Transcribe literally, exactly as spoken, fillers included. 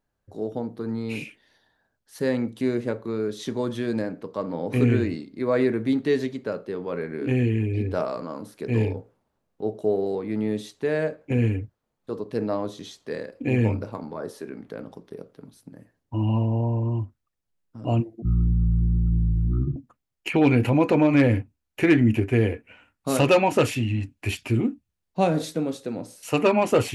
こう本当にせんきゅうひゃくよんじゅう、ごじゅうねんとかの古えい、いわゆるヴィンテージギターって呼ばれえるギタえーなんですけえど、をこう輸入して、えええちょっと手直しして日本でええ販売するみたいなことやってますね。ああ、あの、はい。今日ね、たまたまね、テレビ見てて、はい。さだまさしって知ってる？はい、知ってます、知ってます。さだまさし